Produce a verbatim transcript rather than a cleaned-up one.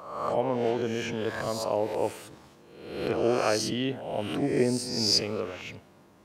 common mode emission that comes out of the whole I E on two pins in the same direction.